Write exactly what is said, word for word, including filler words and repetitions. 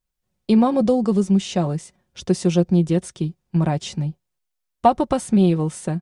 И мама долго возмущалась, что сюжет не детский, мрачный. Папа посмеивался,